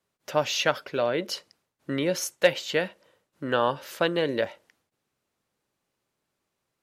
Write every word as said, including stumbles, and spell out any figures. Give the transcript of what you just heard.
Tá seachláid níos deise ná fáinne.